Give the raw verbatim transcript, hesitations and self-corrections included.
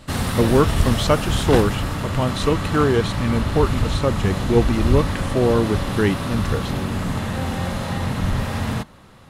A work from such a source upon so curious and important a subject will be looked for with great interest.